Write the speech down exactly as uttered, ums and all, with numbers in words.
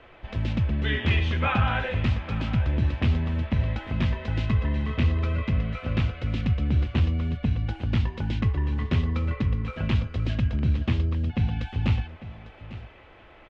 Release your body.